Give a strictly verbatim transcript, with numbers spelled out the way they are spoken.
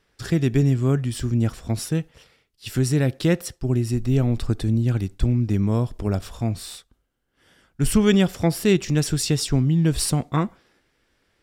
Les bénévoles du Souvenir français qui faisaient la quête pour les aider à entretenir les tombes des morts pour la France. Le Souvenir français est une association mille neuf cent un